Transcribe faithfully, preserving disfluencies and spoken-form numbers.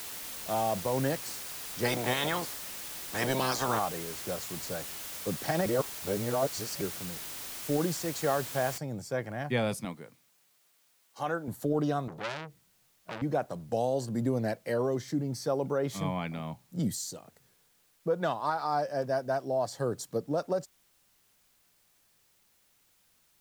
Uh, Bo Nix. Jaden Daniels. Maybe Maserati, as Gus would say. But Penix, ten yards is here for me. forty-six yards passing in the second half. Yeah, that's no good. one hundred forty on the ground. You got the balls to be doing that arrow shooting celebration. Oh, I know. You suck. But no, I, I, I that that loss hurts. But let let's.